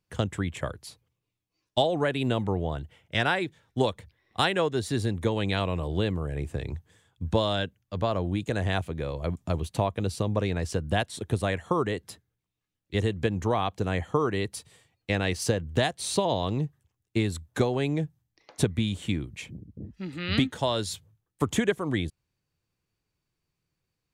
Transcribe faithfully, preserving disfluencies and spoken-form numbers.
country charts. Already number one. And I, look, I know this isn't going out on a limb or anything, but about a week and a half ago, I, I was talking to somebody and I said, that's because I had heard it. It had been dropped and I heard it. And I said, that song is going to be huge mm-hmm. because for two different reasons.